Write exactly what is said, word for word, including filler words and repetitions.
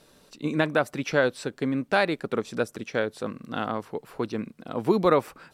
Иногда встречаются комментарии, которые всегда встречаются в ходе выборов,